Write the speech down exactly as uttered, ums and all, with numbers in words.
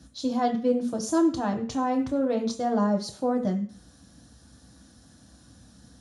She had been for some time trying to arrange their lives for them.